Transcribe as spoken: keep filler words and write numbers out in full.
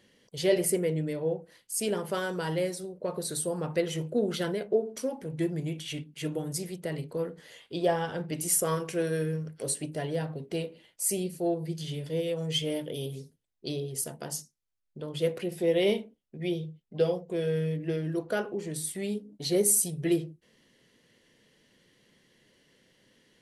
J'ai laissé mes numéros. Si l'enfant a un malaise ou quoi que ce soit, on m'appelle, je cours. J'en ai au trop pour deux minutes. Je, je bondis vite à l'école. Il y a un petit centre hospitalier à côté. S'il faut vite gérer, on gère et, et ça passe. Donc, j'ai préféré, oui. Donc, euh, le local où je suis, j'ai ciblé.